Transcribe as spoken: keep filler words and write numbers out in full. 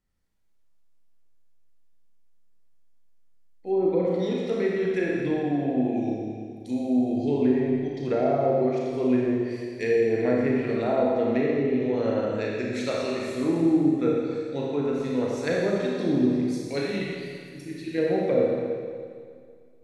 Pô, eu gosto muito também do, inte- do, do rolê cultural, gosto do rolê é, mais regional também, uma é, degustação de fruta, uma coisa assim numa serra, eu gosto de tudo, assim, você pode se sentir bem à vontade.